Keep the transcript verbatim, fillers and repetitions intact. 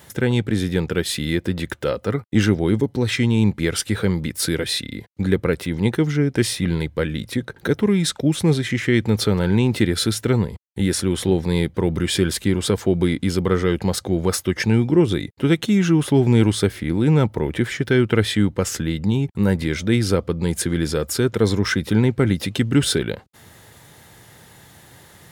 В стране президент России – это диктатор и живое воплощение имперских амбиций России. Для противников же это сильный политик, который искусно защищает национальные интересы страны. Если условные пробрюссельские русофобы изображают Москву восточной угрозой, то такие же условные русофилы, напротив, считают Россию последней надеждой западной цивилизации от разрушительной политики Брюсселя.